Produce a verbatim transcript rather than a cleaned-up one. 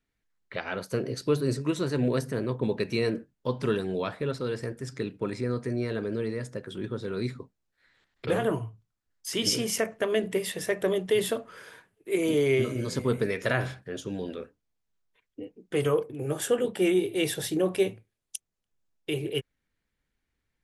Claro, están expuestos, incluso se muestra, ¿no? Como que tienen otro lenguaje los adolescentes que el policía no tenía la menor idea hasta que su hijo se lo dijo, ¿no? Claro. Sí, sí, No, exactamente eso, exactamente eso. no, no se puede Eh, penetrar en su mundo. pero no solo que eso, sino que eh,